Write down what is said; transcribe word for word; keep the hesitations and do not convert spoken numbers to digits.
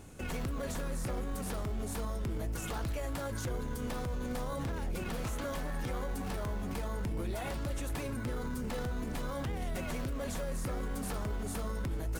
Гуляем ночью, спим днем, днем, днем. Один большой сон, сон, сон. Это